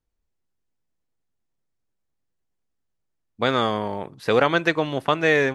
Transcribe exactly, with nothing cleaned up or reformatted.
Bueno, seguramente como fan de